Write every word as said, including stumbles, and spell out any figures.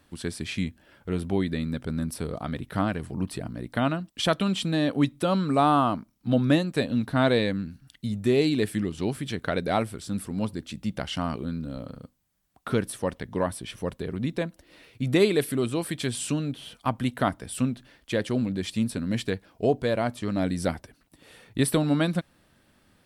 fusese și războiul de independență american, Revoluția Americană. Și atunci ne uităm la momente în care ideile filozofice, care de altfel sunt frumos de citit așa în uh, cărți foarte groase și foarte erudite, ideile filozofice sunt aplicate, sunt ceea ce omul de știință numește operaționalizate. Este un moment